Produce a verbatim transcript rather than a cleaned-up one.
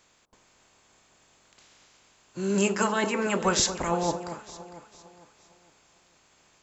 Не говори мне больше про okko.